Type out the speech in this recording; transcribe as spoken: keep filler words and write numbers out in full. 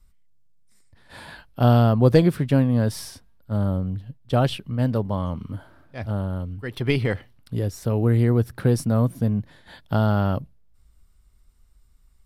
Um, well, thank you for joining us, um, Josh Mandelbaum. Yeah, um, great to be here. Yes, so we're here with Chris Noth, and uh,